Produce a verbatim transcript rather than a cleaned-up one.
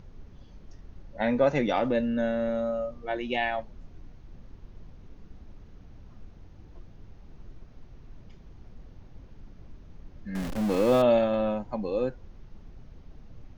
Anh có theo dõi bên uh, La Liga không? Ừ, hôm bữa hôm bữa